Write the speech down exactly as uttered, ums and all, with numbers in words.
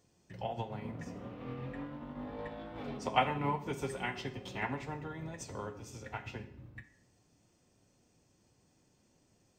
all the lanes. So I don't know if this is actually the camera's rendering this or if this is actually